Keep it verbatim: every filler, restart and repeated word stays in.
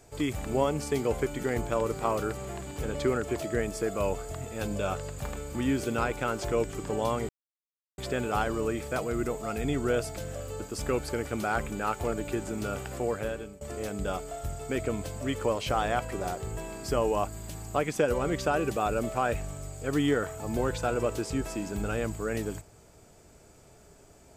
one single fifty grain pellet of powder and a two hundred fifty grain sabot, and uh, we use the Nikon scopes with the long extended eye relief. That way we don't run any risk that the scope's going to come back and knock one of the kids in the forehead and, and uh, make them recoil shy after that. So uh, like I said, I'm excited about it. I'm probably every year I'm more excited about this youth season than I am for any of the